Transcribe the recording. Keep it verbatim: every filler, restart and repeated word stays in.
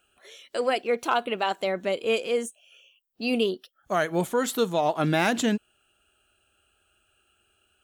what you're talking about there, but it is unique. All right. Well, first of all, imagine